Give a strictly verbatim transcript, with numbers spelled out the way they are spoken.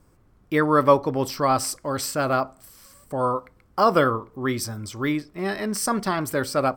irrevocable trusts are set up for other reasons, Re- and sometimes they're set up